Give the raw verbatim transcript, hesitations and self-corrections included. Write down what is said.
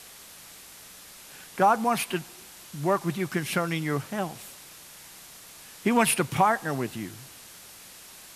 God wants to work with you concerning your health. He wants to partner with you.